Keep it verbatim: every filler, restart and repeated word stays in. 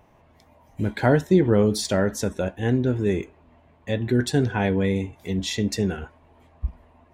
McCarthy Road starts at the end of the Edgerton Highway in Chitina.